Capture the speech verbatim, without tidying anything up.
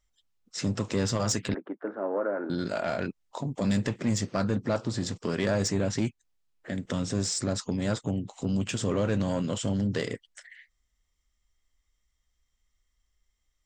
Siento que eso hace que le quite el sabor al, al componente principal del plato, si se podría decir así. Entonces las comidas con, con muchos olores no, no son de,